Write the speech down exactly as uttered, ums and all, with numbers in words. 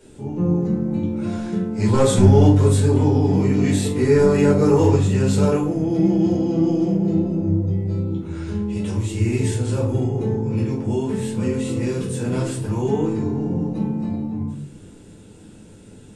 И лозу поцелую, и спел я гроздья сорву, и друзей созову, и любовь свое сердце настрою.